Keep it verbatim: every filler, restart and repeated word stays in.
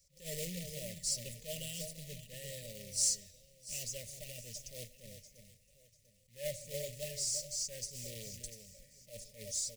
Their own hearts and have gone after the Baals, as their fathers taught them. Therefore thus says the Lord of hosts.